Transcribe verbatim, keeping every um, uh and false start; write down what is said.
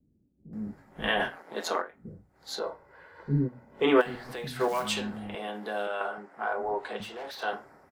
Yeah, it's alright. So, anyway, thanks for watching, and uh, I will catch you next time.